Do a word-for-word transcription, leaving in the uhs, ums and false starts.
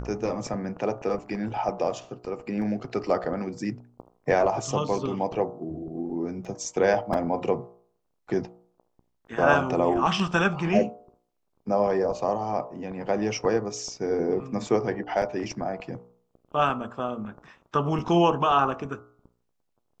تبدأ مثلا من تلات آلاف جنيه لحد عشرة آلاف جنيه، وممكن تطلع كمان وتزيد. هي على حسب برضو بتهزر. المضرب، وانت تستريح مع المضرب كده. يا فانت لهوي، لو عشرة آلاف جنيه حابب، لو هي اسعارها يعني غالية شوية، بس آه، في مم. نفس الوقت هجيب حاجة تعيش معاك يعني. فاهمك فاهمك. طب والكور بقى على كده؟